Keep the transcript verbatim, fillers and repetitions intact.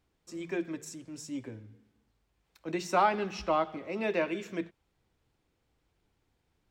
siegelt mit sieben Siegeln. Und ich sah einen starken Engel, der rief mit